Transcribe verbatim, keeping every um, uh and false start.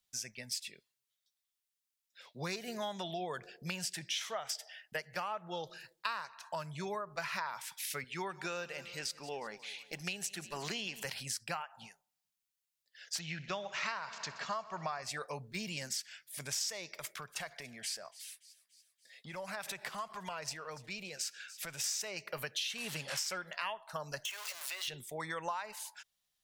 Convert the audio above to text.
is against you. Waiting on the Lord means to trust that God will act on your behalf for your good and his glory. It means to believe that he's got you. So you don't have to compromise your obedience for the sake of protecting yourself. You don't have to compromise your obedience for the sake of achieving a certain outcome that you envision for your life